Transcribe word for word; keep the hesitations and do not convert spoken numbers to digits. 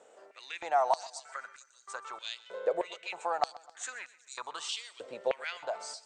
but living our lives in front of people in such a way that we're looking for an opportunity to be able to share with people around us.